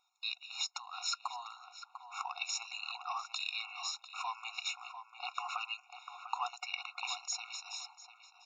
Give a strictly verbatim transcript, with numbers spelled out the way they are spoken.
It is to a school for excelling in all key areas for management and providing quality education services.